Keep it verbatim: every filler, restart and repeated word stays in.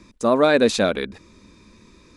"It's all right," I shouted.